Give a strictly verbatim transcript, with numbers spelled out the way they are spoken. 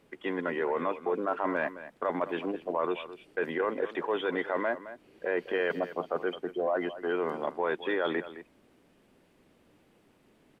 επικίνδυνο γεγονός. Μπορεί να είχαμε τραυματισμούς σοβαρούς παιδιών. Ευτυχώς δεν είχαμε ε, και μας προστατεύσε και ο Άγιος Περίοδος, να πω έτσι, αλήθεια.